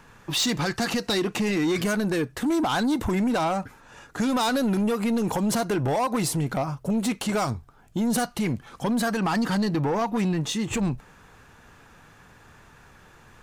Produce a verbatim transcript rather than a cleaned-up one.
없이 발탁했다 이렇게 얘기하는데 틈이 많이 보입니다. 그 많은 능력 있는 검사들 뭐 하고 있습니까? 공직기강, 인사팀, 검사들 많이 갔는데 뭐 하고 있는지 좀